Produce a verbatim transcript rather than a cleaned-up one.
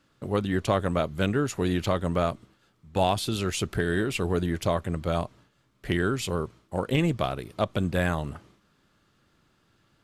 whether you're talking about vendors, whether you're talking about bosses or superiors, or whether you're talking about peers or, or anybody up and down